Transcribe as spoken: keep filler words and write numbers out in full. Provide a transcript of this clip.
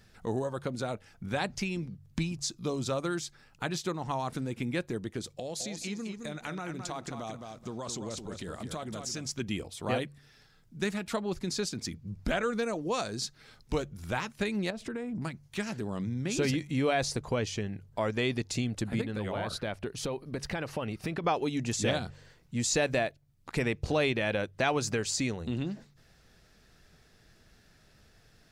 or whoever comes out, that team beats those others. I just don't know how often they can get there because all season, all season even, even, and I'm not I'm even not talking, talking about, about the Russell, the Russell Westbrook, Westbrook era. I'm talking I'm about talking since about, the deals, right? Yep. They've had trouble with consistency. Better than it was, but that thing yesterday, my God, they were amazing. So you, you asked the question, are they the team to beat in the West are. after? So it's kind of funny. Think about what you just said. Yeah. You said that, okay, they played at a, that was their ceiling. Mm-hmm.